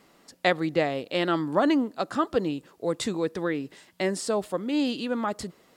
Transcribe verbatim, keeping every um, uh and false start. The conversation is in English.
every day, and I'm running a company or two or three. And so for me, even my to